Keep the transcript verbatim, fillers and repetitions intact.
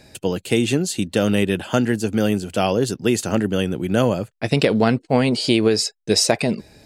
occasions. He donated hundreds of millions of dollars, at least one hundred million that we know of. I think at one point he was the second